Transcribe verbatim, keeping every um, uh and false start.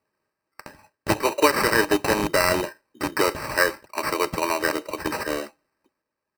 Et pourquoi ce rêve de cannibale ? dit Godfrey en se retournant vers le professeur.